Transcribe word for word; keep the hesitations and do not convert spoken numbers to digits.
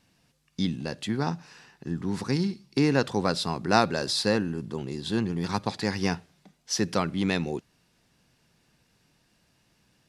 Il la tua, l'ouvrit et la trouva semblable à celle dont les œufs ne lui rapportaient rien, s'étant lui-même au